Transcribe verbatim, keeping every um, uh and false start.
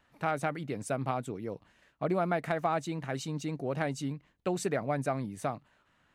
它差不多 一点三 左右。另外卖开发金、台新金、国泰金都是两万张以上。